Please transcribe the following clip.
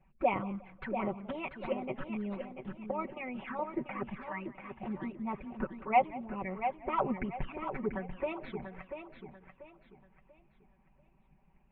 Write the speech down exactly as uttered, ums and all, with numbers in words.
down to one of Aunt Janet's meals, an ordinary health and appetite, and eat nothing but bread and butter, that would be punished with a vengeance.